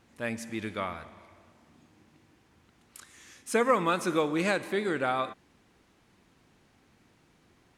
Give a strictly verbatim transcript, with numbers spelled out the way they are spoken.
Thanks be to God. Several months ago, we had figured out